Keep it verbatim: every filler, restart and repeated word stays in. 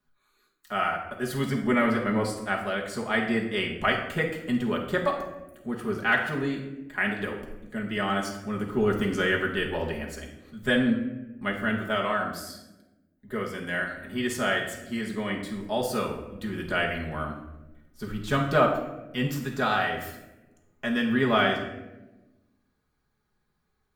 Uh, this was when I was at my most athletic. So I did a bike kick into a kip up, which was actually kind of dope. I'm going to be honest, one of the cooler things I ever did while dancing. Then my friend without arms goes in there and he decides he is going to also do the diving worm. So he jumped up into the dive and then realized,